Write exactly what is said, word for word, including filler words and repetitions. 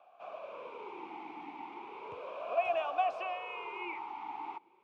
Lionel Messi!